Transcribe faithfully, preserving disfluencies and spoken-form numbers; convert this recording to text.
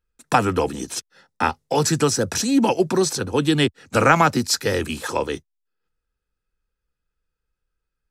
Vpadl dovnitř a ocitl se přímo uprostřed hodiny dramatické výchovy.